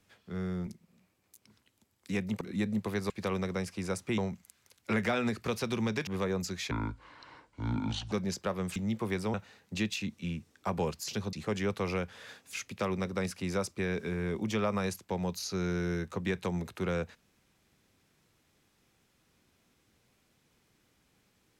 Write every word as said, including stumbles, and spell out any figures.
jedni, jedni powiedzą w szpitalu na Gdańskiej Zaspie legalnych procedur medycznych bywających się zgodnie z prawem, inni powiedzą dzieci i aborcji. I chodzi o to, że w szpitalu na Gdańskiej Zaspie y, udzielana jest pomoc y, kobietom, które